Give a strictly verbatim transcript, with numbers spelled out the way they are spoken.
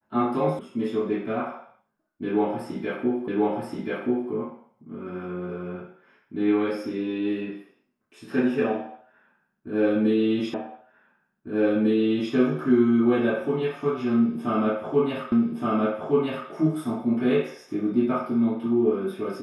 Intense, mais sur le départ. Mais bon, après, c'est hyper court. Mais bon, après, c'est hyper court, quoi. Euh, Mais ouais, c'est c'est très différent. Euh, mais je... euh, mais je t'avoue que ouais, la première fois que j'ai, enfin ma première, enfin ma première course en compète, c'était aux départementaux euh, sur la